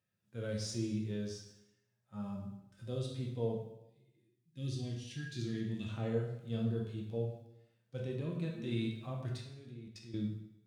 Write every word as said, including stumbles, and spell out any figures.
that I see is um, those people, those large churches are able to hire younger people, but they don't get the opportunity to